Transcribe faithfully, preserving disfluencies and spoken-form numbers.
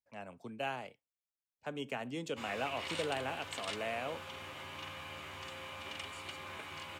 งานของคุณได้ถ้ามีการยื่นจดหมายลาออกที่เป็นลายลักษณ์อักษรแล้ว